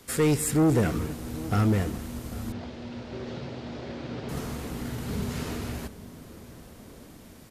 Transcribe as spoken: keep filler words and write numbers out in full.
faith through them. Amen.